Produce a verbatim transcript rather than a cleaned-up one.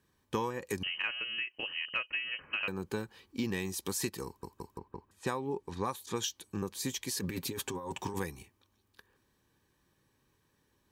Той е едната и нейн спасител, цяло властващ над всички събития в това откровение.